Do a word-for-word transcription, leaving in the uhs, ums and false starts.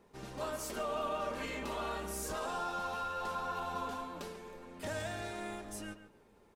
One story, one song.